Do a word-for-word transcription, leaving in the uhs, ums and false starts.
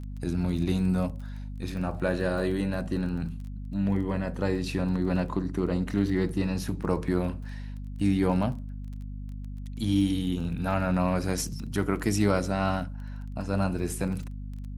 es muy lindo, es una playa divina, tienen muy buena tradición, muy buena cultura, inclusive tienen su propio idioma. Y no, no, no, o sea, es- yo creo que si vas a, a San Andrés ten-